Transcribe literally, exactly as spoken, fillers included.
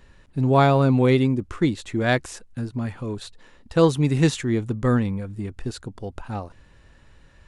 And while I'm waiting, the priest who acts as my host tells me the history of the burning of the episcopal palace.